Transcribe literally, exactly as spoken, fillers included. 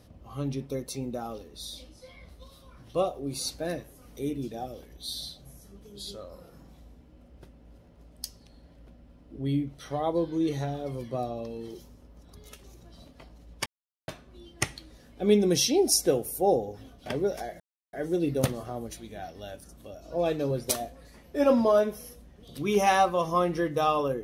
one hundred thirteen dollars. But we spent eighty dollars. So we probably have about, I mean, the machine's still full. I really, I, I really don't know how much we got left, but all I know is that in a month we have a hundred dollars.